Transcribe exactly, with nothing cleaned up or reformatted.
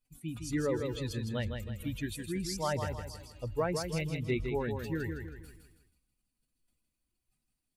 feet zero inches in length and features three slide outs, a Bryce Canyon Decor interior.